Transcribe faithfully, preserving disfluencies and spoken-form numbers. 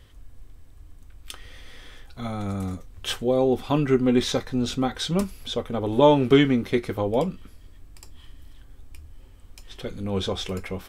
Uh, twelve hundred milliseconds maximum, so I can have a long booming kick if I want. Let's take the noise oscillator off.